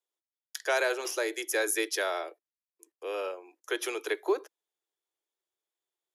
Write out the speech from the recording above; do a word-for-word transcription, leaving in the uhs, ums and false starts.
care a ajuns la ediția zecea uh, Crăciunul trecut.